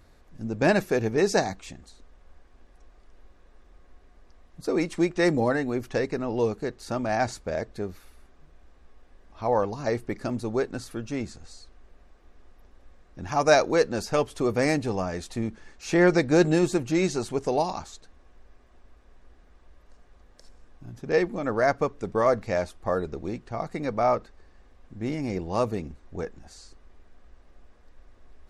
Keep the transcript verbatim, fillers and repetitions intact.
and the benefit of his actions. So each weekday morning we've taken a look at some aspect of how our life becomes a witness for Jesus, and how that witness helps to evangelize, to share the good news of Jesus with the lost. And today we're going to wrap up the broadcast part of the week talking about being a loving witness.